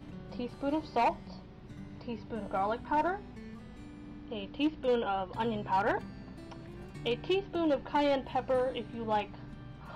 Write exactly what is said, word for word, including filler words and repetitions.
teaspoon of salt, teaspoon garlic powder, a teaspoon of onion powder, a teaspoon of cayenne pepper if you like